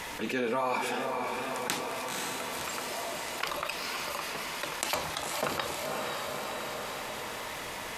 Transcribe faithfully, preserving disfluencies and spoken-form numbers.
I get it off.